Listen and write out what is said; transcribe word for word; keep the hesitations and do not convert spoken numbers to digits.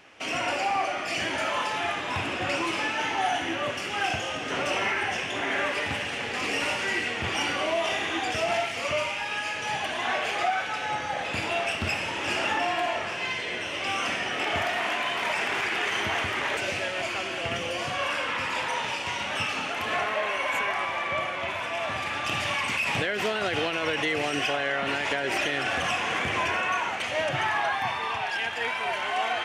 There was only like one other D one player on that guy's team.